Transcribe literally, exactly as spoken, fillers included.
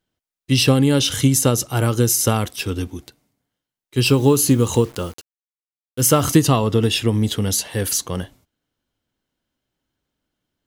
پیشانیش خیس از عرق سرد شده بود. کش و قوسی به خود داد. به سختی تعادلش رو میتونست حفظ کنه.